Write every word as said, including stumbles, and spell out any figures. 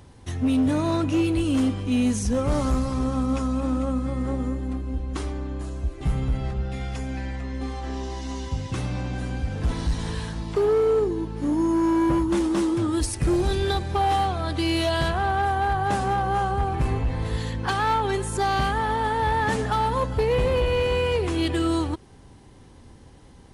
Minoginip izo Pupus kuno po dia Awensan opi